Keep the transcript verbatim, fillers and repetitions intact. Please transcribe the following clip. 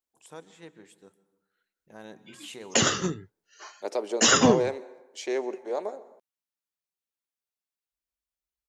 Sadece şey yapıyor işte. Yani bir kişiye vuruyor. Ya tabii canım hem havaya hem şeye vurmuyor ama